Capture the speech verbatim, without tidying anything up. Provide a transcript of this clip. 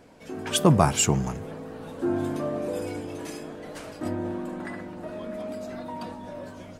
στο μπαρ Σούμαν.